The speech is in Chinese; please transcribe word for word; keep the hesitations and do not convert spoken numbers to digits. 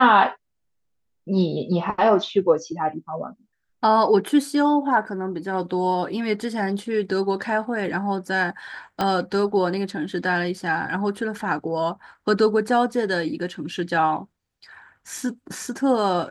那你你还有去过其他地方玩吗？呃，我去西欧的话可能比较多，因为之前去德国开会，然后在呃德国那个城市待了一下，然后去了法国和德国交界的一个城市叫斯斯特